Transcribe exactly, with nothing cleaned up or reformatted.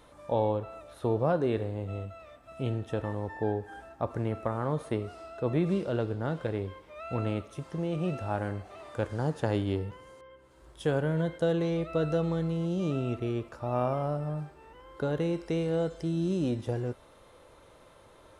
और शोभा दे रहे हैं। इन चरणों को अपने प्राणों से कभी भी अलग ना करें, उन्हें चित्त में ही धारण करना चाहिए। चरण तले पद्मनी रेखा, करे ते अति झलक